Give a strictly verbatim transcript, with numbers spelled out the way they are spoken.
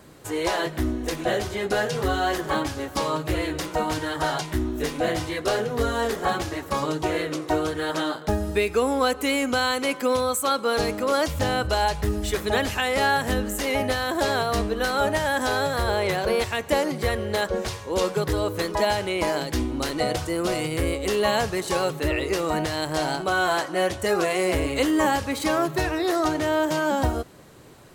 زياد ثقل الجبل والهم فوق متونها، ثقل الجبل والهم فوق متونها. بقوة إيمانك وصبرك والثبات شفنا الحياة بزينها وبلونها، يا ريحة الجنة وقطوف ثانيات ما نرتوي إلا بشوف عيونها، ما نرتوي إلا بشوف عيونها.